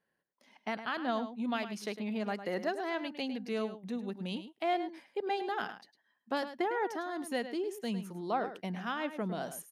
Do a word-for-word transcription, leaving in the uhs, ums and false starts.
And I know you might be shaking your head like that. It doesn't have anything to deal do with me, and it may not. But there are times that these things lurk and hide from us